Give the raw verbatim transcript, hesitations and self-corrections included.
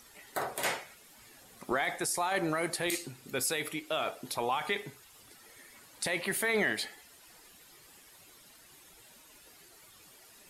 Rack the slide and rotate the safety up. To lock it, take your fingers,